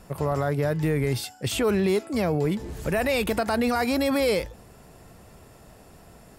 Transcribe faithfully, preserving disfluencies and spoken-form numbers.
Keluar lagi ada guys. Sulitnya woi. Udah nih kita tanding lagi nih Bi.